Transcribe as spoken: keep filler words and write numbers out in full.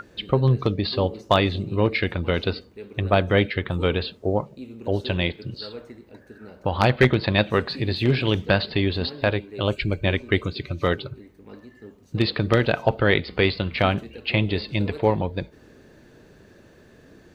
This problem could be solved by using rotary converters and vibratory converters or alternators. For high-frequency networks, it is usually best to use a static electromagnetic frequency converter. This converter operates based on ch changes in the form of the